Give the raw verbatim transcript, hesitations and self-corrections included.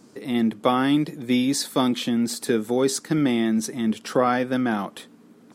and bind these functions to voice commands and try them out.